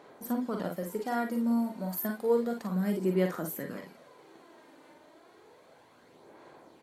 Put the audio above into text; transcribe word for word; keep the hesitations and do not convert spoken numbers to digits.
اصلا خداحافظی کردیم و محسن قول داد تا ماه دیگه بیاد خواستگاری.